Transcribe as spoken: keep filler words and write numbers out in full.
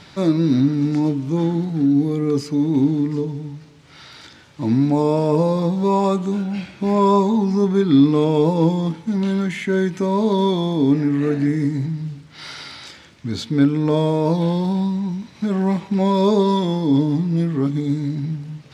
عبده ورسوله أما بعد أعوذ بالله من الشيطان الرجيم بسم الله الرحمن الرحيم